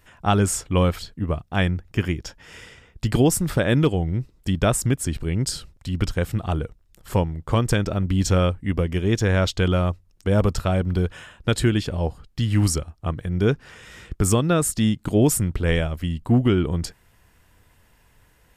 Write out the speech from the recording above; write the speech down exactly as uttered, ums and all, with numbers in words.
Alles läuft über ein Gerät. Die großen Veränderungen, die das mit sich bringt, die betreffen alle. Vom Content-Anbieter über Gerätehersteller, Werbetreibende, natürlich auch die User am Ende. Besonders die großen Player wie Google und